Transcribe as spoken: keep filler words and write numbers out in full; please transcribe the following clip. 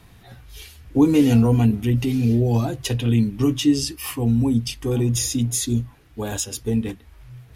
Women in Roman Britain wore chatelaine brooches from which toilet seats were suspended.